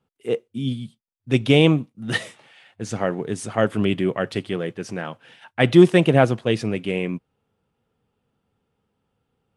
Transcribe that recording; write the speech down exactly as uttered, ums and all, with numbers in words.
it, the game, it's hard. It's hard for me to articulate this now. I do think it has a place in the game.